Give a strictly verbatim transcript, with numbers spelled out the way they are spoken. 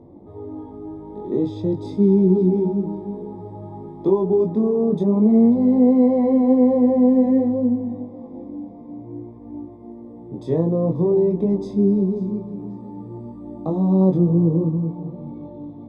এসেছি তবু দুজনে যেন হয়ে গেছি আরো